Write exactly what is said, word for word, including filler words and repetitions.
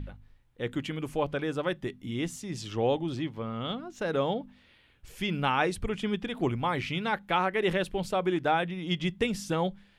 é que o time do Fortaleza vai ter. E esses jogos, Ivan, serão finais para o time tricolor. Imagina a carga de responsabilidade e de tensão